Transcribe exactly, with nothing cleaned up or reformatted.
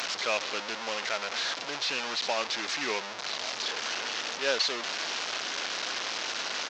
stuff, but didn't want to kind of mention and respond to a few of them. Yeah, so